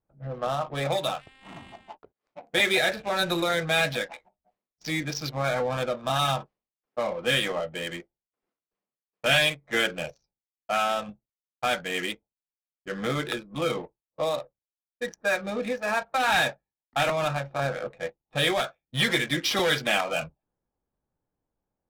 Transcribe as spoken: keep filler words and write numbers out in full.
Not. Wait, hold on. Baby, I just wanted to learn magic. See, this is why I wanted a mom. Oh, there you are, baby. Thank goodness. Um, hi, baby. Your mood is blue. Well, fix that mood. Here's a high five. I don't want a high five. Okay. Tell you what, you gotta do chores now, then.